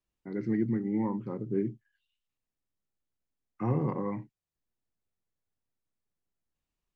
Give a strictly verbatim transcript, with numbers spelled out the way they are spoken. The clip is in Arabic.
يعني لازم اجيب مجموع مش عارف ايه. اه اه.